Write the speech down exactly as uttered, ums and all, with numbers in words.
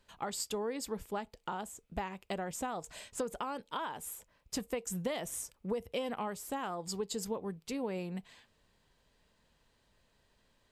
Our stories reflect us back at ourselves. So it's on us to fix this within ourselves, which is what we're doing